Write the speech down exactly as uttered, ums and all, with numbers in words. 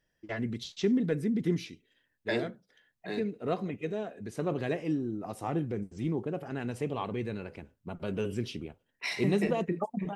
يعني بتشم البنزين بتمشي. ايوه تمام. ايوه. لكن رغم كده بسبب غلاء الاسعار البنزين وكده، فانا انا سايب العربيه دي انا راكنها ما بنزلش بيها. الناس بقى تاخد بقى